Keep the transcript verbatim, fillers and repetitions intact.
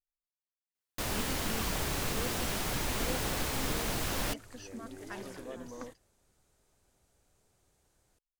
Geschmack angepasst.